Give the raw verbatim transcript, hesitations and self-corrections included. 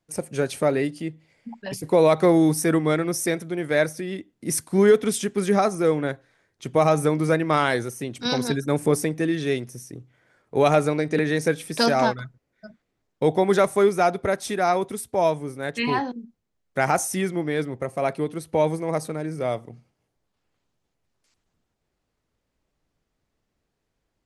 já te falei que isso coloca o ser humano no centro do universo e exclui outros tipos de razão, né? Tipo a razão dos animais, assim, tipo como se Uhum, eles não fossem inteligentes, assim. Ou a razão da inteligência artificial, total. né? Ou como já foi usado pra tirar outros povos, né? Tem Tipo, razão. pra racismo mesmo, pra falar que outros povos não racionalizavam.